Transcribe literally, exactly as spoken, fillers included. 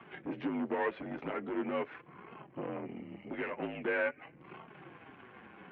This junior varsity is not good enough. Um, we got to own that.